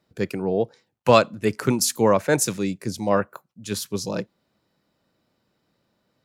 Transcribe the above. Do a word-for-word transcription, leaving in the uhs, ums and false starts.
pick and roll, but they couldn't score offensively because Mark just was like,